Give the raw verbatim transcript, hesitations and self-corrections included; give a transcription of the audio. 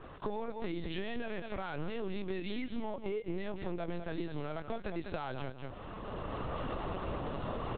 corte, il genere fra neoliberismo e neofondamentalismo, una raccolta di saggio.